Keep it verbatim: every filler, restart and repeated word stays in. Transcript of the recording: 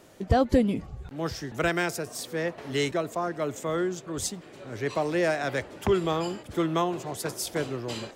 Résultat obtenu. Moi, je suis vraiment satisfait. Les golfeurs, golfeuses aussi. J'ai parlé avec tout le monde, puis tout le monde sont satisfaits de la journée.